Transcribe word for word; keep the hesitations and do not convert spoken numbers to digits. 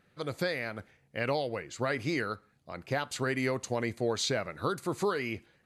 A fan, and always right here on Caps Radio twenty-four seven. Heard for free